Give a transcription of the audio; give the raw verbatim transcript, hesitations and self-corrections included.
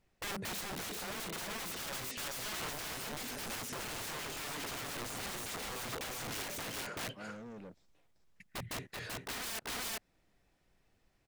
Aynen öyle.